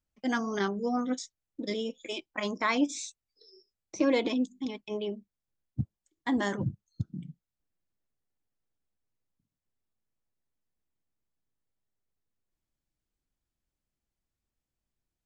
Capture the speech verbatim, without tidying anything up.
Itu nabung-nabung terus beli franchise. Saya udah deh lanjutin di kan baru.